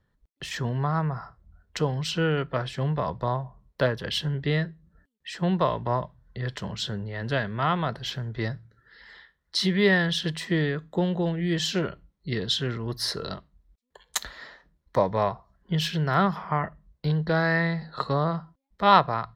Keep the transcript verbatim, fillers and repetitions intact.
熊妈妈总是把熊宝宝带在身边，熊宝宝也总是黏在妈妈的身边，即便是去公共浴室也是如此。宝宝，你是男孩，应该和爸爸